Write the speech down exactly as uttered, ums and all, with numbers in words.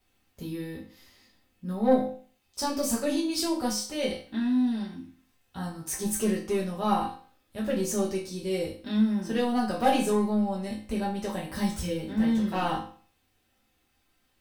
っていうのをちゃんと作品に昇華して、うん、あの突きつけるっていうのがやっぱり理想的で、うん、それをなんか罵詈雑言をね手紙とかに書いてたりとか、